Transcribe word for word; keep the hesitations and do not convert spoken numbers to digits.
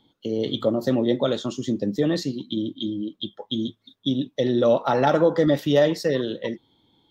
eh, y conoce muy bien cuáles son sus intenciones y, y, y, y, y, y en lo a largo que me fiáis el, el